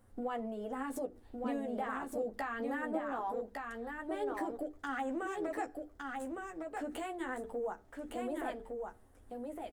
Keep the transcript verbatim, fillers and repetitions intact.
วันนี้ล่าสุดยืนด่ากูกลางหน้าลูกน้องกูกลางหน้าลูกน้องแม่งคือกูอายมากแล้วแบบกูอายมากแล้วแบบคือแค่งานกูอ่ะคือแค่งานกูอ่ะยังไม่เสร็จ